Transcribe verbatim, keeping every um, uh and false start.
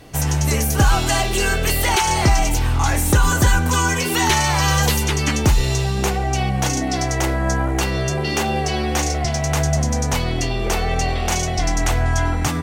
This love that could be saved, our souls are burning fast.